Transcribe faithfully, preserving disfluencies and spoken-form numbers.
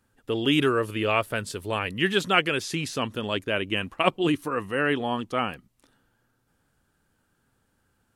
the leader of the offensive line. You're just not going to see something like that again, probably for a very long time.